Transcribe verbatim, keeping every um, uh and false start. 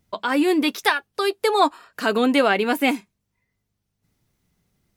歩んできたと言っても過言ではありません。